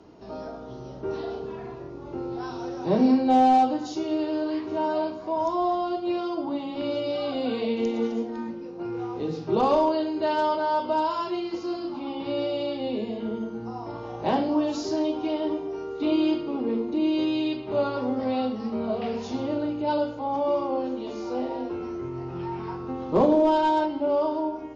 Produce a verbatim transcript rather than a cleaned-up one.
And all the chilly California wind is blowing down our bodies again, and we're sinking deeper and deeper in the chilly California sand. Oh, I know